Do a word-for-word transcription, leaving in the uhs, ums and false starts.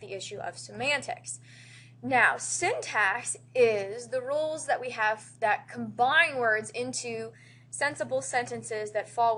the issue of semantics. Now, syntax is the rules that we have that combine words into sensible sentences that fall